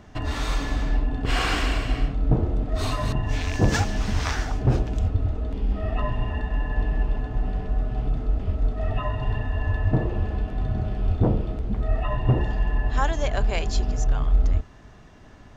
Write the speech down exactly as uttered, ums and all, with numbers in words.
How do they... Okay, Chica's gone. Dang.